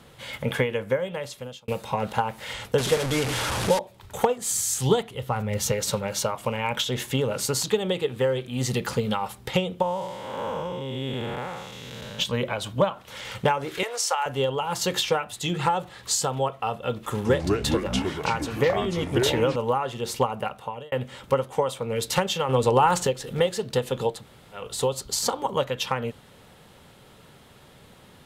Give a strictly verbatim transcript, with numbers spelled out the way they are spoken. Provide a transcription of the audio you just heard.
and create a very nice finish on the pod pack. There's going to be, well, quite slick, if I may say so myself, when I actually feel it. So this is going to make it very easy to clean off paintball as well. Now the inside, the elastic straps do have somewhat of a grit, grit to them. Uh, it's a very unique material that allows you to slide that pod in, but of course when there's tension on those elastics, it makes it difficult to pull out. So it's somewhat like a Chinese